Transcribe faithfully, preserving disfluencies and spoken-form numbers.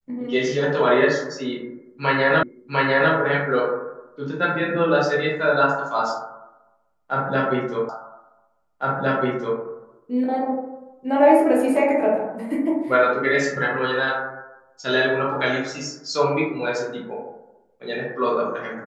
¿Qué Ujú. decisión tomarías si mañana, mañana, por ejemplo, tú te estás viendo la serie esta de Last of Us? ¿La la has visto? ¿La has visto? No, no la he visto, pero sí sé de qué trata. Bueno, ¿tú crees, por ejemplo, mañana sale algún apocalipsis zombie como de ese tipo? Mañana explota, por ejemplo.